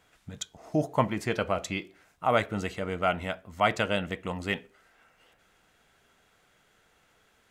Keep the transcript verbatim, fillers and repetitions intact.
mit hochkomplizierter Partie, aber ich bin sicher, wir werden hier weitere Entwicklungen sehen.